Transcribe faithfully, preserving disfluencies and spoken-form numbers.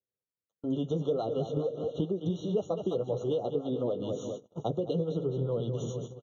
You just go like this. She, did, she just something at the mosque. I don't really know what it is. I bet Daniel also doesn't know what it is.